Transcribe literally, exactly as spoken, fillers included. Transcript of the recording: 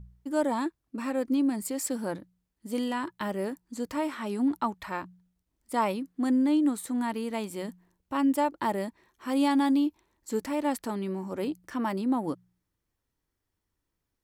चन्डीगढ़आ भारतनि मोनसे सोहोर, जिल्ला आरो जुथाइ हायुं आवथा, जाय मोननै नसुङारि रायजो पान्जाब आरो हारियाणानि जुथाइ राजथावनि महरै खामानि मावो।